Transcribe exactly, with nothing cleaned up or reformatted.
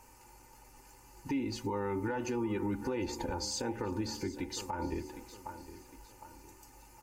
These were gradually replaced as Central District expanded.